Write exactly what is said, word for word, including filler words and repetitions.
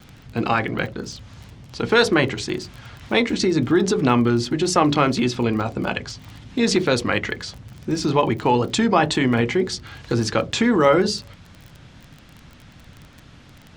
and eigenvectors. So first, matrices. Matrices are grids of numbers which are sometimes useful in mathematics. Here's your first matrix. This is what we call a two by two matrix because it's got two rows